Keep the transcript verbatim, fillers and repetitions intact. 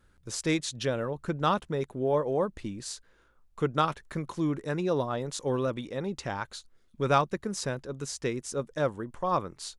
The States General could not make war or peace, could not conclude any alliance or levy any tax, without the consent of the states of every province.